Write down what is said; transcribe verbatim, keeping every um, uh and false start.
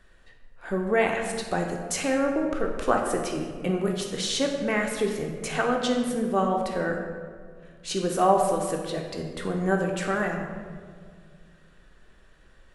Harassed by the terrible perplexity in which the shipmaster's intelligence involved her, she was also subjected to another trial.